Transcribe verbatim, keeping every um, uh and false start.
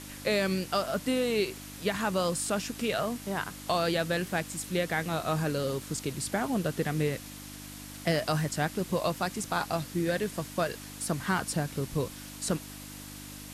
Øhm, og, og det... Jeg har været så chokeret, ja. Og jeg valgte faktisk flere gange at have lavet forskellige spørgerunder, det der med at, at have tørklæde på, og faktisk bare at høre det fra folk, som har tørklæde på, som